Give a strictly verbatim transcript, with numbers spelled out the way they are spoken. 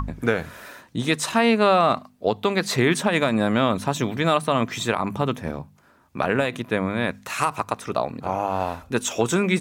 네. 이게 차이가 어떤 게 제일 차이가 있냐면 사실 우리나라 사람은 귀지를 안 파도 돼요. 말라있기 때문에 다 바깥으로 나옵니다. 아. 근데 젖은